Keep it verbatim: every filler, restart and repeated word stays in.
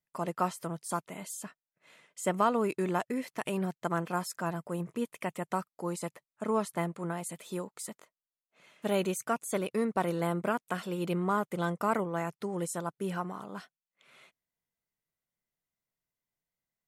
joka oli kastunut sateessa. Se valui yllä yhtä inhottavan raskaana kuin pitkät ja takkuiset, ruosteenpunaiset hiukset. Freydis katseli ympärilleen Brattahlidin Maltilan karulla ja tuulisella pihamaalla.